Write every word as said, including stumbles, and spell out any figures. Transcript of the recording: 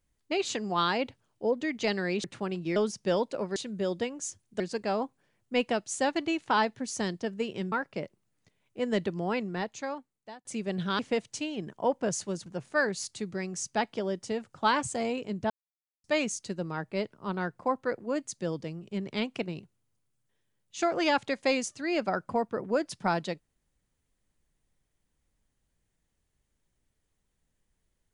Nationwide, older generation twenty years, those built over buildings years ago, make up seventy-five percent of the in-market. In the Des Moines metro, that's even high. In twenty fifteen, Opus was the first to bring speculative Class A industrial space to the market on our Corporate Woods building in Ankeny. Shortly after Phase three of our Corporate Woods project,